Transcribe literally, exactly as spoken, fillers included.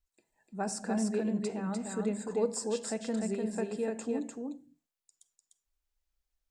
Was können, Was wir, können intern wir intern für den Kurzstreckenseeverkehr tun? tun?